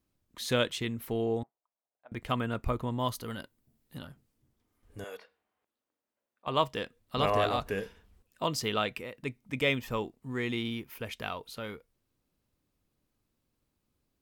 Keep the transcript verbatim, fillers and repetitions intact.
searching for and becoming a Pokemon master in it. You know, nerd. I loved it. I loved no, it. I loved I, it. Honestly, like the the game felt really fleshed out. So